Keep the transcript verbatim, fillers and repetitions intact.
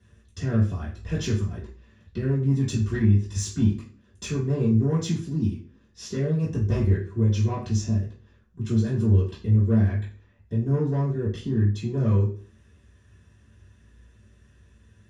Terrified, petrified, daring neither to breathe, to speak, to remain, nor to flee, staring at the beggar who had dropped his head, which was enveloped in a rag, and no longer appeared to know